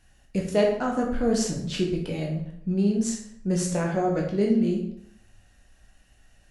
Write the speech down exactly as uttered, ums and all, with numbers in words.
If that other person, she began, means Mister Herbert Linley,